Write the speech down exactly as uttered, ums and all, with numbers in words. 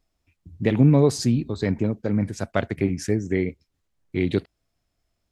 De algún modo sí, o sea, entiendo totalmente esa parte que dices de eh, yo